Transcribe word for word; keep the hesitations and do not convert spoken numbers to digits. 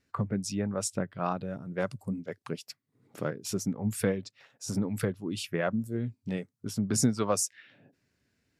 kompensieren, was da gerade an Werbekunden wegbricht. Weil ist das ein Umfeld, ist das ein Umfeld, wo ich werben will? Nee, das ist ein bisschen sowas,